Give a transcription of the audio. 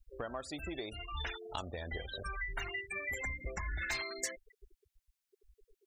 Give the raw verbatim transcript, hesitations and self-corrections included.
For M R C T V, I'm Dan Joseph.